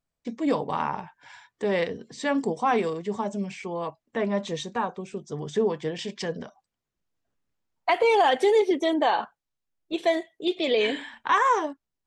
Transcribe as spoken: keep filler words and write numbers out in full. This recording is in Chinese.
就不有吧？对，虽然古话有一句话这么说，但应该只是大多数植物，所以我觉得是真的哎，对了，真的是真的，一分一比零。啊。